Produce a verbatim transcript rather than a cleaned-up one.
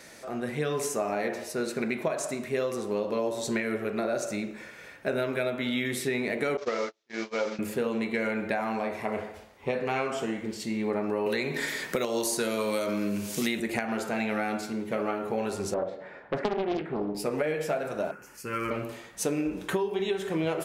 on the hillside, so it's going to be quite steep hills as well, but also some areas where not that steep. And then I'm going to be using a GoPro to um, film me going down, like have a head mount so you can see what I'm rolling, but also um, leave the camera standing around, see me cut around corners and such. That's going to be really cool, so I'm very excited for that. So um, some cool videos coming up.